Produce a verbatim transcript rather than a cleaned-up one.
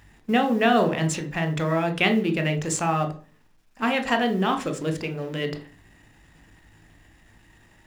"No, no," answered Pandora, again beginning to sob. "I have had enough of lifting the lid."